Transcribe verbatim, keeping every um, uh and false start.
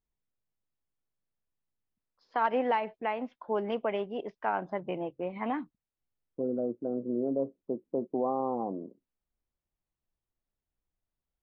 सारी life lines खोलनी पड़ेगी इसका आंसर देने के लिए, है ना? कोई लाइफ लाइन नहीं है, बस टिक टिक वन।